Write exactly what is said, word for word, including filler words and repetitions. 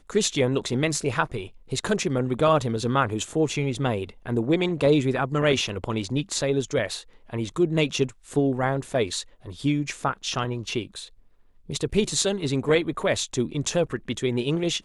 Christian looks immensely happy. His countrymen regard him as a man whose fortune is made, and the women gaze with admiration upon his neat sailor's dress, and his good-natured, full, round face, and huge, fat, shining cheeks. Mister Peterson is in great request to interpret between the English